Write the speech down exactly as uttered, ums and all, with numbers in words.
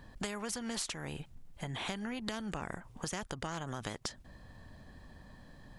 There was a mystery, and Henry Dunbar was at the bottom of it.